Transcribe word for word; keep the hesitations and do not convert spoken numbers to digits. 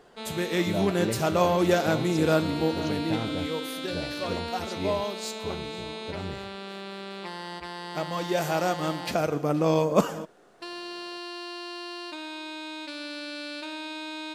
به ایوون طلای امیرالمؤمنین میفته، میخوای پرواز کنی، اما یه حرم هم کربلا